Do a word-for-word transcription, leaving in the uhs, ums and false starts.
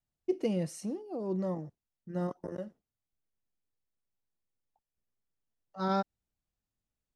E tem assim ou não? Não, né?